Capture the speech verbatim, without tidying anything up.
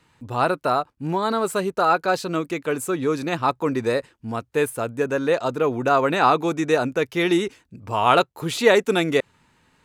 ಭಾರತ ಮಾನವಸಹಿತ ಆಕಾಶನೌಕೆ ಕಳ್ಸೋ ಯೋಜ್ನೆ ಹಾಕ್ಕೊಂಡಿದೆ ಮತ್ತೆ ಸದ್ಯದಲ್ಲೇ ಅದ್ರ ಉಡಾವಣೆ ಆಗೋದಿದೆ ಅಂತ ಕೇಳಿ ಭಾಳ ಖುಷಿ ಆಯ್ತು ನಂಗೆ.